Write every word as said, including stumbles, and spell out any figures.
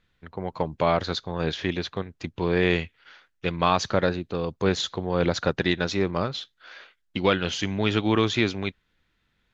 como comparsas, como desfiles con tipo de, de máscaras y todo, pues como de las Catrinas y demás. Igual no estoy muy seguro si es muy